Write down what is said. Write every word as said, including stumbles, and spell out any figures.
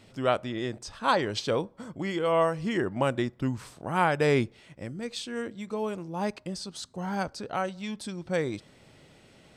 throughout the entire show. We are here Monday through Friday. And make sure you go and like and subscribe to our YouTube page.